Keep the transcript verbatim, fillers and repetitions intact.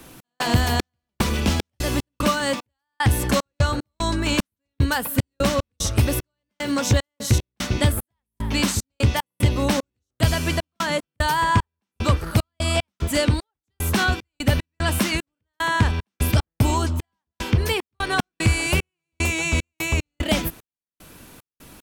Tebe ko je ta s kojom u mislima se ljubiš i bez koje ne možeš da zaspiš ni da se budiš. Kada pitam ko je ta zbog koje te muče snovi, da bi bila sigurna sto puta mi ponovi. Reci